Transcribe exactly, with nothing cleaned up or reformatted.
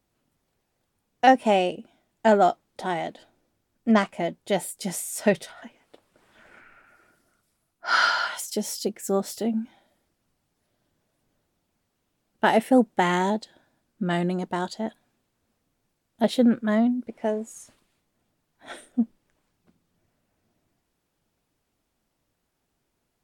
Okay, a lot tired. Knackered, just, just so tired. It's just exhausting. But I feel bad moaning about it. I shouldn't moan because